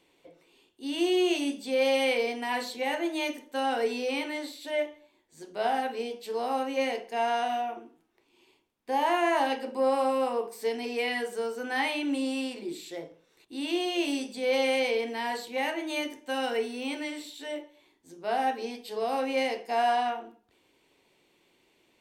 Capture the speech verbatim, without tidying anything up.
Idzie na świat nie kto inszy, zbawić człowieka. Tak Bóg, Syn Jezus najmilszy, idzie na świat nie kto inszy, zbawić człowieka.